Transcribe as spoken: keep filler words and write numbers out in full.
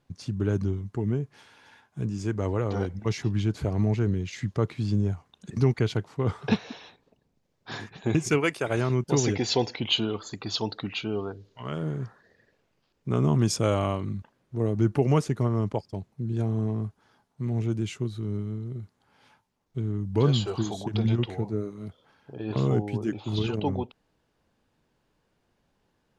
petit bled euh, paumé. Elle disait, bah voilà, ouais, Ouais. moi je suis obligée de faire à manger, mais je suis pas cuisinière. Et donc à chaque fois, et c'est vrai qu'il n'y a rien Bon, autour. c'est il y question de culture, c'est question de culture. Ouais. a- Ouais, ouais. Non, non, mais ça, euh, voilà. Mais pour moi, c'est quand même important. Bien manger des choses euh, euh, Bien bonnes, sûr, c'est faut c'est goûter de mieux tout, que hein. de. Et il Ouais, et puis faut, il faut découvrir. surtout euh, goûter.